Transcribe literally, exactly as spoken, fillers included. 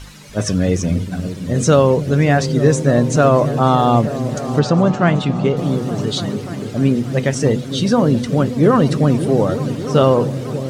That's amazing. And so let me ask you this then. So um, for someone trying to get in your position, I mean, like I said, she's only twenty. You're only twenty-four. So